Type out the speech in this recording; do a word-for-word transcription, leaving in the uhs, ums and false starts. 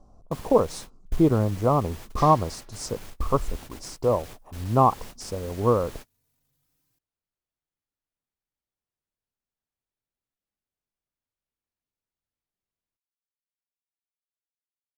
Of course, Peter and Johnny promised to sit perfectly still and not say a word.